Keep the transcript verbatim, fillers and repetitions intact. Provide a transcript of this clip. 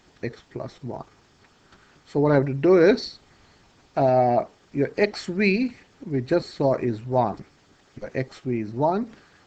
x plus one. So what I have to do is, uh, your xv we just saw is one. Your xv is one.